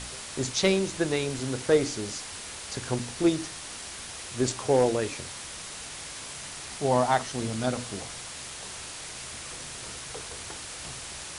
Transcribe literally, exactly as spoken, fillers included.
is change the names and the faces to complete this correlation. Or actually a metaphor.